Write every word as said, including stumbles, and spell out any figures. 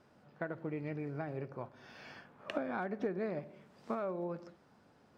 கடக்கூடிய நிலையில் தான் இருக்கும். அடுத்தது இப்போ